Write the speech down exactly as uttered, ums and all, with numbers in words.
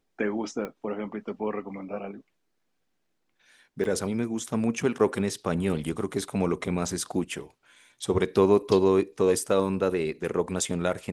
te gusta, por ejemplo, y te puedo recomendar algo. Verás, a mí me gusta mucho el rock en español. Yo creo que es como lo que más escucho. Sobre todo, todo toda esta onda de, de rock nacional